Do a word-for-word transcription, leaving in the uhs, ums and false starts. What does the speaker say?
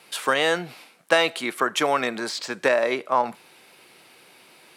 Friend, thank you for joining us today on